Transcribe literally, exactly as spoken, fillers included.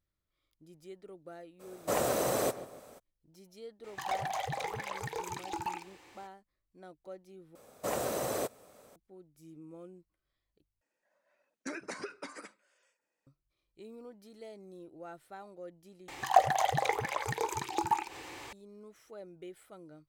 Didier Drogba yo Didier Drogba yo le kpa na Côte d'Ivoire pour du monde. Inyunu dileni wafango dili inu fwembe fanga